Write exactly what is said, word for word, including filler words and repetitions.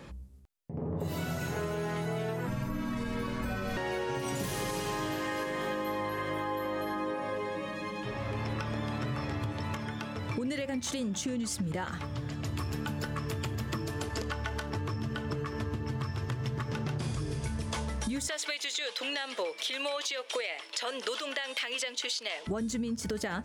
오늘의 간추린 주요 뉴스입니다. 뉴사우스웨일즈주 동남부 길모어 지역구의 전 노동당 당의장 출신의 원주민 지도자